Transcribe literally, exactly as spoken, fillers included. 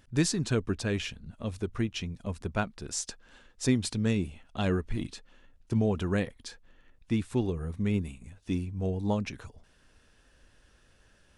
This interpretation of the preaching of the Baptist seems to me, I repeat, the more direct, the fuller of meaning, the more logical.